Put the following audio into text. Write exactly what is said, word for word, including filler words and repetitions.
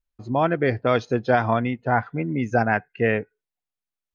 سازمان بهداشت جهانی تخمین می‌زند که